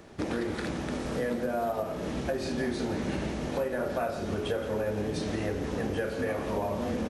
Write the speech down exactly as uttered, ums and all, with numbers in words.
And uh, I used to do some play down classes with Jeff Orlando. He used to be in, in Jeff's band for a while.